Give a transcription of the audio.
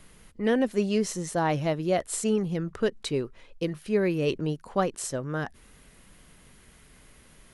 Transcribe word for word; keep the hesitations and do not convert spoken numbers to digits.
None of the uses I have yet seen him put to infuriate me quite so much.